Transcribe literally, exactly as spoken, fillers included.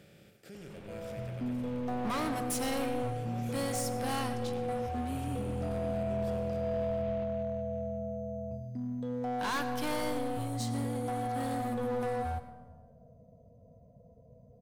Mama, take this badge of me. I can't use it anymore.